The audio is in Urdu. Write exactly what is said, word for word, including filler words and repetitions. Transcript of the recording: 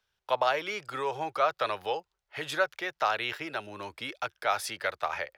قبائلی گروہوں کا تنوع ہجرت کے تاریخی نمونوں کی عکاسی کرتا ہے۔